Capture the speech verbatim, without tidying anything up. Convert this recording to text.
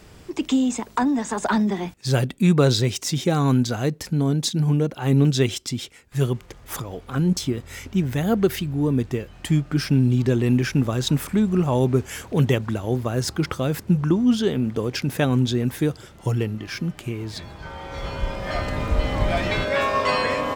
De Käse anders als andere. Seit über sechzig Jahren, seit neunzehnhunderteinundsechzig, wirbt Frau Antje, die Werbefigur mit der typischen niederländischen weißen Flügelhaube und der blau-weiß gestreiften Bluse im deutschen Fernsehen für holländischen Käse.